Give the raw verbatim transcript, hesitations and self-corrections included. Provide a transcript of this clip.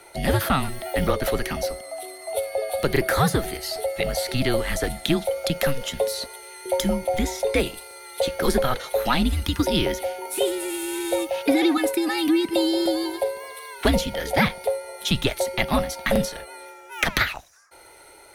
never found and brought before the council. But because of this, the mosquito has a guilty conscience. To this day, she goes about whining in people's ears, "See, is everyone still angry at me?" When she does that, she gets an honest answer. Kapow!